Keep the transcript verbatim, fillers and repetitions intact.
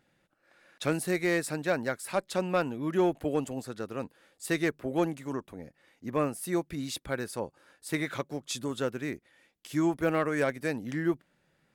전 세계에 산지한 약 사천만 의료보건 종사자들은 세계보건기구를 통해 이번 씨오피 이십팔에서 세계 각국 지도자들이 기후변화로 야기된 인류